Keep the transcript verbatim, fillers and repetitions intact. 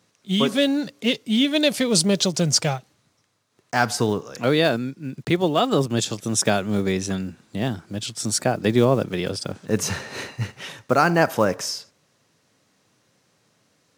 Even but, it, even if it was Mitchelton Scott. Absolutely. Oh, yeah. People love those Mitchelton Scott movies. And, yeah, Mitchelton Scott. They do all that video stuff. It's, But on Netflix,